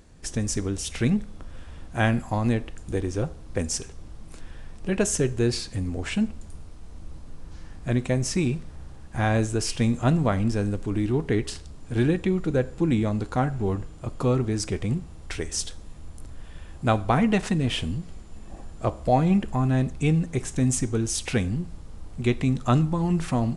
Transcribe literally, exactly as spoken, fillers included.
extensible string, and on it there is a pencil. Let us set this in motion, and you can see as the string unwinds and the pulley rotates, relative to that pulley on the cardboard, a curve is getting traced. Now by definition, a point on an inextensible string getting unbound from